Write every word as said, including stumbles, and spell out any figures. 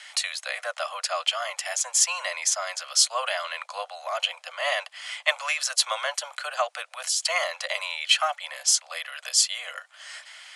Tuesday that the hotel giant hasn't seen any signs of a slowdown in global lodging demand and believes its momentum could help it withstand any choppiness later this year.